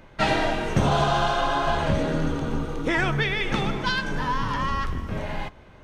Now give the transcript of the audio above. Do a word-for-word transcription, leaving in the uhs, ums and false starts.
He'll be